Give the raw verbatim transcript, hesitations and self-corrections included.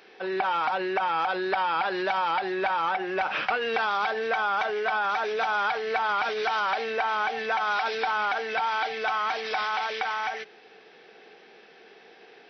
Allah, Allah, Allah, Allah, Allah, Allah, Allah, Allah, Allah, Allah, Allah, Allah, Allah, Allah, Allah, Allah, Allah, Allah.